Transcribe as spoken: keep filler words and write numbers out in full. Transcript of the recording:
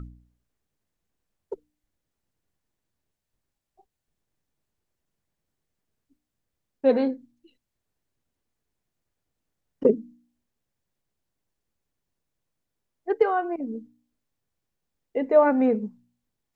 Peraí. Eu tenho um amigo. Eu tenho um amigo.